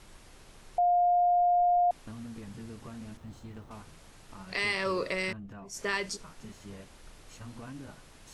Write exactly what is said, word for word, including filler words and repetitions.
然后呢，点这个关联分析的话，啊， L N 看到啊这些相关的